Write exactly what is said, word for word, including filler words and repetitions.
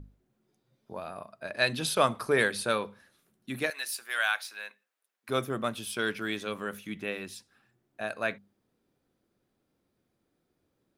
Wow. A- And just so I'm clear, so you get in this severe accident, go through a bunch of surgeries over a few days. At like